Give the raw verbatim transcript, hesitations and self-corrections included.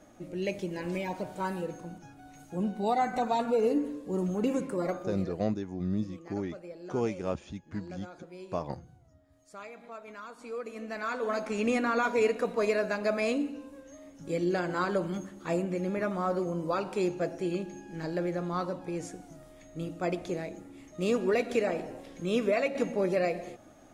பிள்ளைக்கு நன்மையாகத்தான் இருக்கும். உன் போராட்ட வாழ்வு ஒரு முடிவுக்கு வரப்போகிறது. de rendez-vous musicaux et chorégraphiques publics par an. சாயப்பாவின் ஆசையோடு இந்த நாள் உனக்கு இனிய நாளாக இருக்க போகிறது தங்கமே. எல்லா நாளும் ஐந்து நிமிடமாவது உன் வாழ்க்கையை பற்றி நல்ல விதமாக பேசு. நீ படிக்கிறாய், நீ உழைக்கிறாய், நீ வேலைக்கு போகிறாய்.